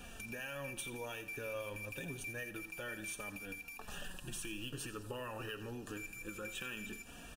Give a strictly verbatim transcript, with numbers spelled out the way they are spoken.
down to like um, I think it was negative thirty something. You see, you can see the bar on here moving as I change it.